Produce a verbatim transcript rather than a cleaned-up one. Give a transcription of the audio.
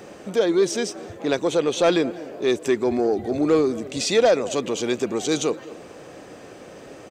Hay veces que las cosas no salen este, como, como uno quisiera, nosotros en este proceso